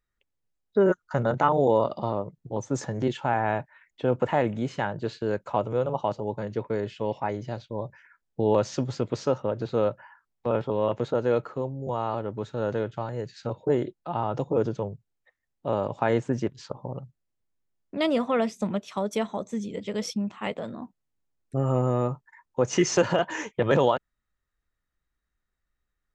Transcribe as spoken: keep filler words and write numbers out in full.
就是可能当我呃某次成绩出来就是不太理想，就是考的没有那么好的时候，我可能就会说怀疑一下，说我是不是不适合，就是或者说不适合这个科目啊，或者不适合这个专业，就是会啊、都会有这种呃怀疑自己的时候了。那你后来是怎么调节好自己的这个心态的呢？呃，我其实也没有完。